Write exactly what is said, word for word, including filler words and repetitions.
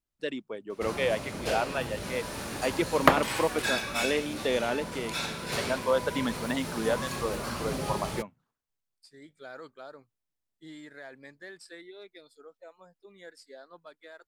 y pues yo creo que hay que cuidarla y hay que, hay que formar profesionales integrales que, que tengan todas estas dimensiones incluidas dentro de, dentro de su formación. Sí, claro, claro. Y realmente el sello de que nosotros quedamos en esta universidad nos va a quedar